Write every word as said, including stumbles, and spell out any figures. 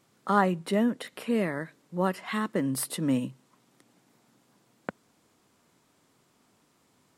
I don't care what happens to me.